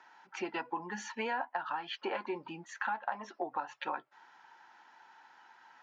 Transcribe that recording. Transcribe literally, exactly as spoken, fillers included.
Offizier der Bundeswehr erreichte er den Dienstgrad eines Oberstleutnants.